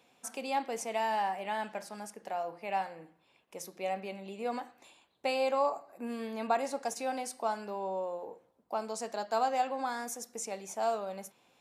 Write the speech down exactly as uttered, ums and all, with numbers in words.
querían pues era, eran personas que tradujeran, que supieran bien el idioma, pero mmm, en varias ocasiones cuando, cuando se trataba de algo más especializado, en este,